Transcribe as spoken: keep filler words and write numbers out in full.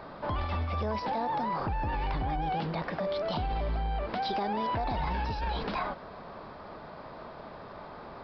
卒業した後もたまに連絡が来て、気が向いたらランチしていた。